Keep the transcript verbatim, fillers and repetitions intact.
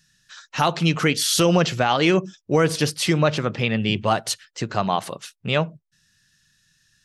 How can you create so much value where it's just too much of a pain in the butt to come off of? Neil?